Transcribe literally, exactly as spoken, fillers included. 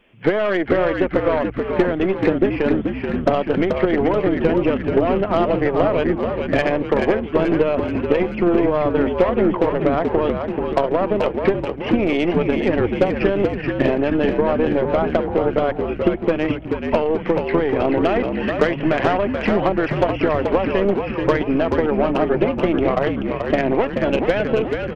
Very, very difficult here in these conditions. Uh, Dimitri Worthington just one out of eleven, and for Richland, uh, they threw uh, their starting quarterback was eleven of fifteen with an interception, and then they brought in their backup quarterback, Steve Finney, zero for three. On the night, Grayson Mahalik, two hundred plus yards rushing, Braden Nepler, one hundred eighteen yards, and Richmond advances